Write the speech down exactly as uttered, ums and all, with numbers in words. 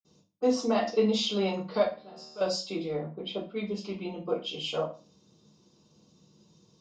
This met initially in Kirkland's first studio, which had previously been a butcher's shop.